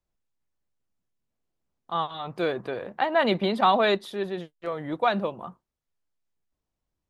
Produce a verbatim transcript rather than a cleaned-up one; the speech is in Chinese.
啊，对对，哎，那你平常会吃这种鱼罐头吗？